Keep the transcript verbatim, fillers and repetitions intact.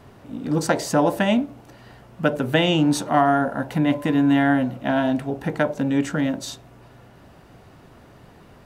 it looks like cellophane, but the veins are, are connected in there and, and will pick up the nutrients.